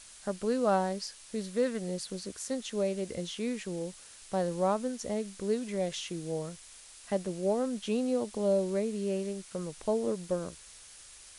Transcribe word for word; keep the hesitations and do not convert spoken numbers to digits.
Her blue eyes, whose vividness was accentuated as usual by the robin's egg blue dress she wore, had the warm, genial glow radiating from a polar berg.